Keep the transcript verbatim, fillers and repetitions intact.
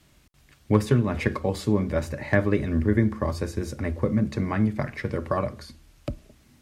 Western Electric also invested heavily in improving processes and equipment to manufacture their products.